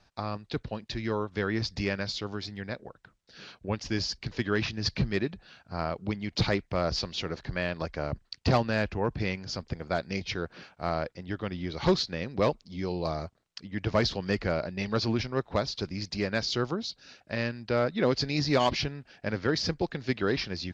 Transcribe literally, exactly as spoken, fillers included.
um, to point to your various D N S servers in your network. Once this configuration is committed, uh, when you type uh, some sort of command like a telnet or ping, something of that nature, uh, and you're going to use a host name, well, you'll uh, your device will make a, a name resolution request to these D N S servers, and uh, you know, it's an easy option and a very simple configuration, as you